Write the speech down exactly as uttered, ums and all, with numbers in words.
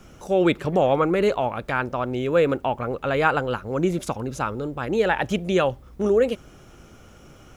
โควิดเขาบอกว่ามันไม่ได้ออกอาการตอนนี้เว้ยมันออกหลังระยะหลังๆวันที่สิบสอง สิบสามต้นไปนี่อะไรอาทิตย์เดียวมึงรู้ได้ไง